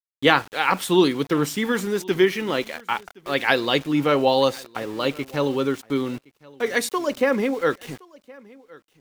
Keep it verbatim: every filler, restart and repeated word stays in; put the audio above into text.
Yeah, absolutely. With the receivers in this division, like I, like I like Levi Wallace, I like Ahkello Witherspoon. I, I still like Cam Hayward. Or Cam,